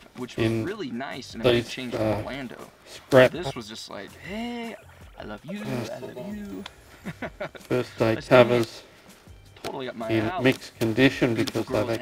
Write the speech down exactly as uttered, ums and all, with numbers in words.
which was in really nice and a big change from uh, Orlando. This was just like, hey, I love you, uh, I love you. First day covers totally up my in alley. Mixed condition because they